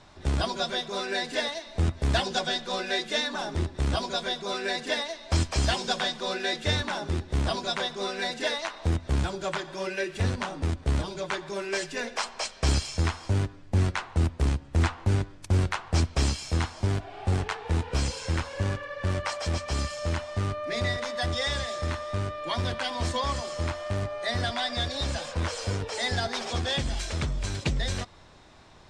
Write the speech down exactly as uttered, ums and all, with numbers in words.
Dame un café con leche, dame un café con leche, mami. Dame un café con leche, dame un café con leche, mami. Dame un café con leche, dame un café con leche, mami. Dame un café con leche. Mi negrita quiere, cuando estamos solos, en la mañanita, en la discoteca.